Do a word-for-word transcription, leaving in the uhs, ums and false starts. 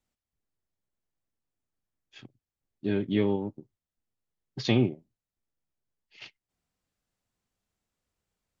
Eu, eu sim,